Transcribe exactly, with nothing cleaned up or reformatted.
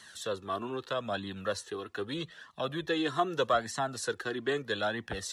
سازمانونو ته مالي مرستې ورکوي او دوی ته یې هم د پاکستان د سرکاري بانک د لارې پیسې